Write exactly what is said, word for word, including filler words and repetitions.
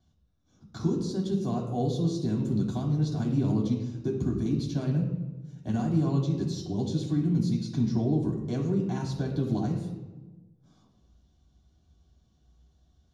Could such a thought also stem from the communist ideology that pervades China? An ideology that squelches freedom and seeks control over every aspect of life?